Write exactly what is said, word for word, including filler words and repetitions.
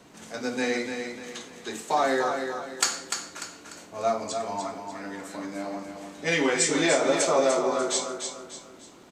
and then they they fire. Oh, that one's gone. I'm never gonna find that one. Anyway, so yeah, that's how that works.